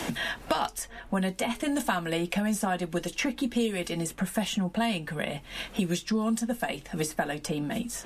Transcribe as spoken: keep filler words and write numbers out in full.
But when a death in the family coincided with a tricky period in his professional playing career, he was drawn to the faith of his fellow teammates.